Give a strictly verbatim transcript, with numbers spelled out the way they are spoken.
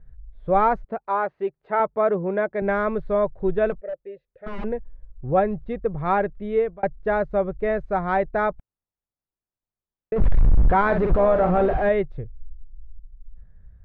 स्वास्थ्य आ शिक्षा पर हुनक नाम सँ खुजल प्रतिष्ठान वंचित भारतीय बच्चा सभकेँ सहायता काज कऽ रहल अछि।